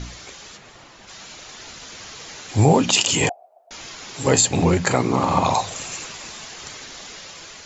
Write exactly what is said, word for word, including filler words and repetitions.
мультики восьмой канал.